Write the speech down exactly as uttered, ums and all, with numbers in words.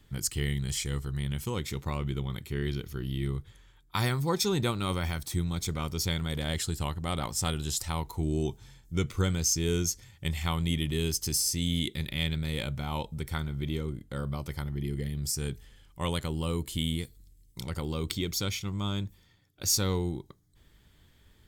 that's carrying this show for me, and I feel like she'll probably be the one that carries it for you. I unfortunately don't know if I have too much about this anime to actually talk about outside of just how cool the premise is and how neat it is to see an anime about the kind of video or about the kind of video games that are like a low key, like a low key obsession of mine. So